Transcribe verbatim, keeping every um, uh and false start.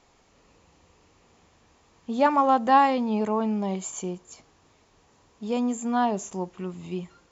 я молодая нейронная сеть я не знаю слов любви